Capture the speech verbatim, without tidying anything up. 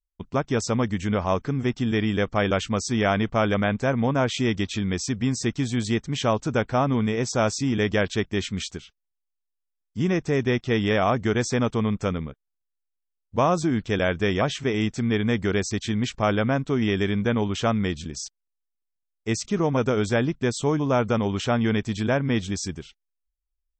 mutlak yasama gücünü halkın vekilleriyle paylaşması yani parlamenter monarşiye geçilmesi bin sekiz yüz yetmiş altıda Kanuni Esası ile gerçekleşmiştir. Yine T D K Y'ye göre senatonun tanımı. Bazı ülkelerde yaş ve eğitimlerine göre seçilmiş parlamento üyelerinden oluşan meclis. Eski Roma'da özellikle soylulardan oluşan yöneticiler meclisidir.